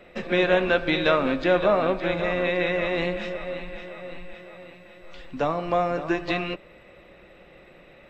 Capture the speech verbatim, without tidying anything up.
मेरा नबी लाजवाब है। दामाद जिन